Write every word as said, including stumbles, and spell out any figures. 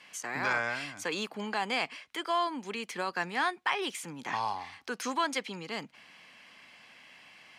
있어요. 네. 그래서 이 공간에 뜨거운 물이 들어가면 빨리 익습니다. 아. 또 두 번째 비밀은